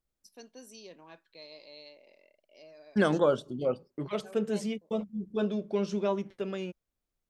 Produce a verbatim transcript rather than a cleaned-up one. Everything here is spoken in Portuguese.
fantasia, não é? Porque é... é, é... Não, gosto, gosto. Eu gosto de fantasia quando, quando conjuga ali também